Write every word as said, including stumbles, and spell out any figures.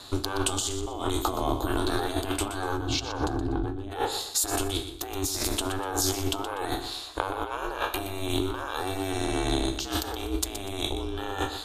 Un tanto simbolico quello della riapertura dell'ambasciata delle statunitense che tornerà a sventolare a Havana, e, ma eh, certamente un